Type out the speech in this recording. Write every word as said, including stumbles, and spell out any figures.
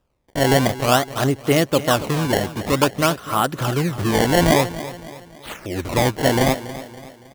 आणि ते तपासून लायटीच्या बटनाक हात घालूंक भियेले न्हय.